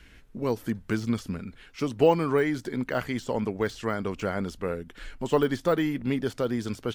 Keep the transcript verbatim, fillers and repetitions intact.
wealthy businessman. She was born and raised in Kagiso on the West Rand of Johannesburg. Motsoaledi studied media studies and special